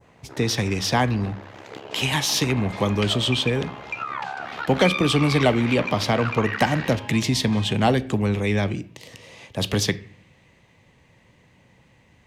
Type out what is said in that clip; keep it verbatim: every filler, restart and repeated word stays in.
tristeza y desánimo. ¿Qué hacemos cuando eso sucede? Pocas personas en la Biblia pasaron por tantas crisis emocionales como el rey David. Las persecuciones